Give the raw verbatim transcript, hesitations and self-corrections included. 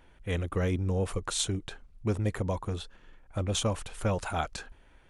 in a grey Norfolk suit with knickerbockers and a soft felt hat.